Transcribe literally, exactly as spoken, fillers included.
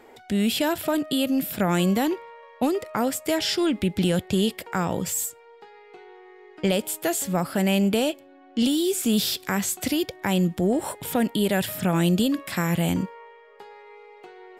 Bücher von ihren Freunden und aus der Schulbibliothek aus. Letztes Wochenende lieh sich Astrid ein Buch von ihrer Freundin Karen.